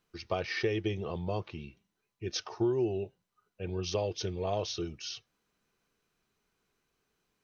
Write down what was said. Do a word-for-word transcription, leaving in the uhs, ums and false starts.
by shaving a monkey. It's cruel and results in lawsuits.